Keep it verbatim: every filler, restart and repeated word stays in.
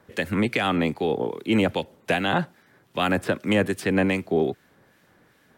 että mikä on niin kuin in ja pop tänään, vaan että sä mietit sinne niin kuin